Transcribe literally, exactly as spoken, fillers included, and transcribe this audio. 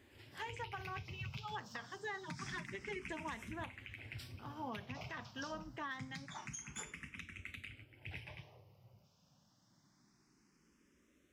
ให้สับปะรดมีหมดนะเข้าใจเราปะก็คือจังหวะที่แบบโอ้โหถ้ากัดร่วมกันนะ